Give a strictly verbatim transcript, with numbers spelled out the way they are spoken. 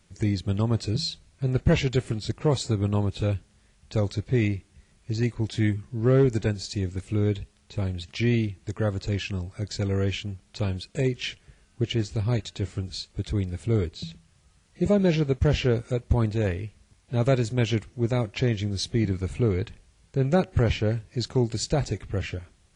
these manometers, and the pressure difference across the manometer, delta P, is equal to rho, the density of the fluid, times g, the gravitational acceleration, times h, which is the height difference between the fluids. If I measure the pressure at point A, now that is measured without changing the speed of the fluid, then that pressure is called the static pressure.